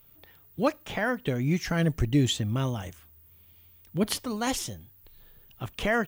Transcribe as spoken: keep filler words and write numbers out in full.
What character are you trying to produce in my life? What's the lesson of character